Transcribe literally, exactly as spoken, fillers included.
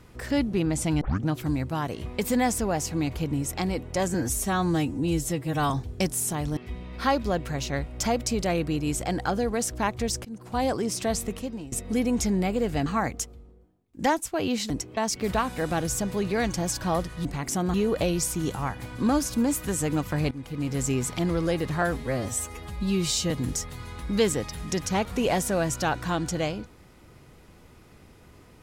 could be missing a signal from your body. It's an S O S from your kidneys, and it doesn't sound like music at all. It's silent. High blood pressure, type two diabetes, and other risk factors can quietly stress the kidneys, leading to negative in heart. That's why you should ask your doctor about a simple urine test called U A C R. Most miss the signal for hidden kidney disease and related heart risk. You shouldn't. Visit detect the S O S dot com today